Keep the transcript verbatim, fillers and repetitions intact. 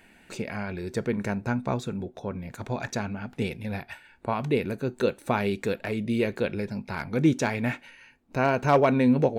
โอ เค อาร์ หรือจะเป็นการตั้งเป้าส่วนบุคคลเนี่ยก็เพราะอาจารย์มาอัปเดตนี่แหละพออัปเดตแล้วก็เกิดไฟเกิดไอเดียเกิดอะไรต่างๆก็ดีใจนะถ้าถ้าวันนึงเขาบอก